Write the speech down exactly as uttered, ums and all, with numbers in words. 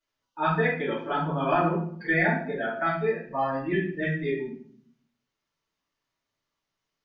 hace que los franco-navarros crean que el ataque va a venir de Perú.